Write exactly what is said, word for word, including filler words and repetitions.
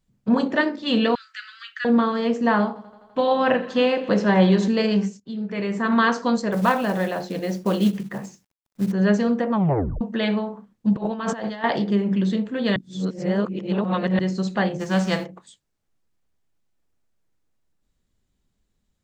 muy tranquilo, calmado y aislado, porque pues a ellos les interesa más conservar las relaciones políticas. Entonces hace un tema muy complejo, un poco más allá y que incluso influye en la sociedad y lo de estos países asiáticos.